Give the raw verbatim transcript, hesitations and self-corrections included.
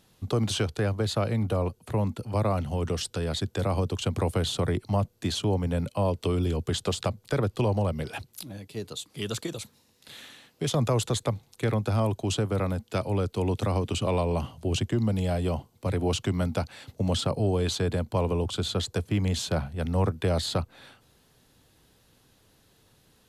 Toimitusjohtaja Vesa Engdahl Front-varainhoidosta ja sitten rahoituksen professori Matti Suominen Aalto-yliopistosta. Tervetuloa molemmille. Kiitos. Kiitos, kiitos. Vesan taustasta kerron tähän alkuun sen verran, että olet ollut rahoitusalalla vuosikymmeniä jo pari vuosikymmentä, muun muassa O E C D:n palveluksessa, sitten Fimissä ja Nordeassa.